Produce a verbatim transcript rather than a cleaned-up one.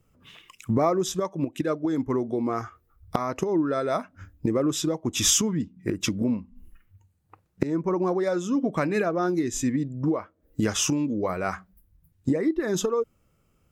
baalusiba ku mukira gw'empologoma ate olulala ne balusiba ku kisubi ekigumu. Empologoma bwe yazuukuka n'eraba ng'esibiddwa yasunguwala. Yayita ensolo